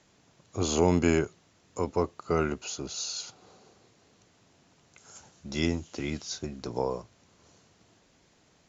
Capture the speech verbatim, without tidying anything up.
зомби апокалипсис день тридцать два